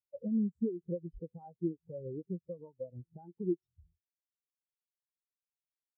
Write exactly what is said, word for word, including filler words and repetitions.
emisiju i kreditnu kartu koju je učestvovao Goran Stanković.